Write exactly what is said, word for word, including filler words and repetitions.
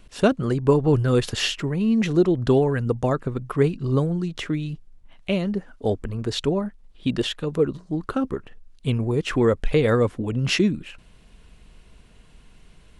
Suddenly, Bobo noticed a strange little door in the bark of a great lonely tree, and, opening this door, he discovered a little cupboard, in which were a pair of wooden shoes.